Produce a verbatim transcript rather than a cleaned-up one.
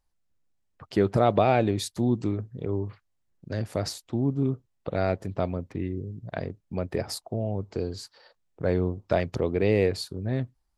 Porque eu trabalho, eu estudo, eu, né, faço tudo para tentar manter, aí, manter as contas, para eu estar em progresso, né?